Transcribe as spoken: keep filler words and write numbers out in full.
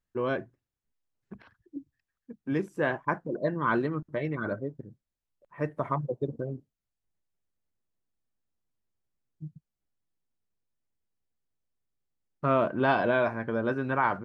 دلوقتي لسه حتى الآن معلمة في عيني على فكرة، حتة حمرا كده في عيني. اه لا لا لا، احنا كده لازم نلعب